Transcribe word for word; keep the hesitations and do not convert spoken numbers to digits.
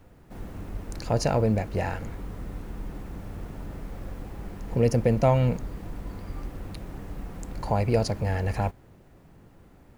เขาจะเอาเป็นแบบอย่างผมเลยจำเป็นต้องขอให้พี่ออกจากงานนะครับ